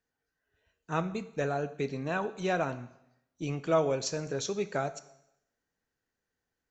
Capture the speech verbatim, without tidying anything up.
Àmbit de l'Alt Pirineu i Aran: inclou els centres ubicats